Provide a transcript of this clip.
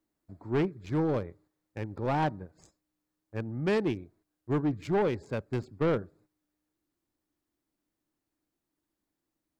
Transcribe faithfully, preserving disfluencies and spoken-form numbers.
great joy and gladness, and many will rejoice at this birth.